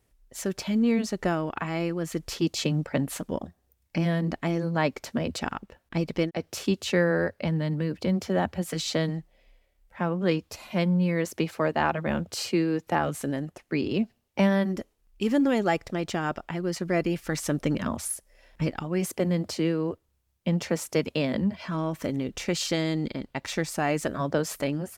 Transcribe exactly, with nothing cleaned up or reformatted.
So ten years ago, I was a teaching principal and I liked my job. I'd been a teacher and then moved into that position probably ten years before that, around two thousand three. And even though I liked my job, I was ready for something else. I'd always been into interested in health and nutrition and exercise and all those things.